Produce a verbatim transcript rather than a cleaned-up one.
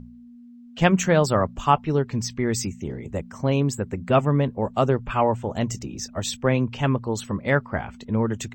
Chemtrails are a popular conspiracy theory that claims that the government or other powerful entities are spraying chemicals from aircraft in order to